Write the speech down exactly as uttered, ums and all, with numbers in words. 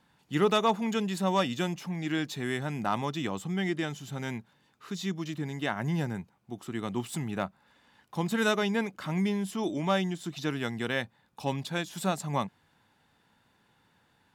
이러다가 홍 전 지사와 이 전 총리를 제외한 나머지 여섯 명에 대한 수사는 흐지부지 되는 게 아니냐는 목소리가 높습니다. 검찰에 나가 있는 강민수 오마이뉴스 기자를 연결해 검찰 수사 상황